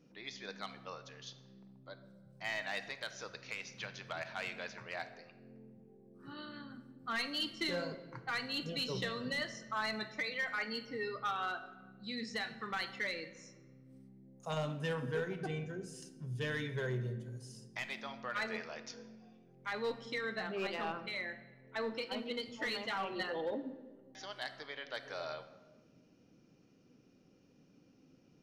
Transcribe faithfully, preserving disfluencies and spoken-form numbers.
There used to be like commie villagers, but and I think that's still the case, judging by how you guys are reacting. I need to. Yeah. I need to be shown this. I'm a trader. I need to uh, use them for my trades. Um, they're very dangerous. Very, very dangerous. And they don't burn in daylight. I will cure them. Yeah. I don't care. I will get infinite trades out of them. Someone activated like a